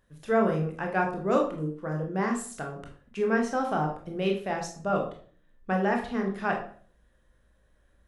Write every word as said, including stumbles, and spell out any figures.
Throwing, I got the rope loop round a mast stump, drew myself up, and made fast the boat. My left hand cut